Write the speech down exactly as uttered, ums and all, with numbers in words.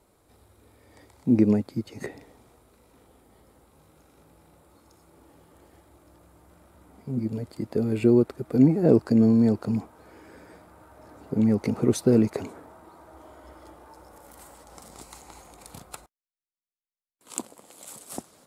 гематитик. Гематитовая желудка по мелкому, мелкому, по мелким хрусталикам.